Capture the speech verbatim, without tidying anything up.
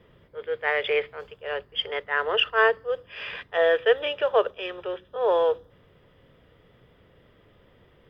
حدود درجه سانتیگراد پیشین دماش خواهد بود. ضمن اینکه خب امروز صبح